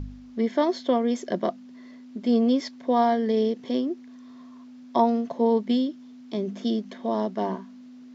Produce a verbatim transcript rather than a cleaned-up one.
We found stories about Denise Phua Lay Peng, Ong Koh Bee, and Tee Tua Ba.